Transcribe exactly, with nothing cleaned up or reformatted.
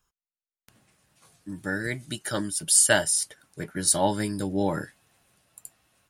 Bird becomes obsessed with resolving the war.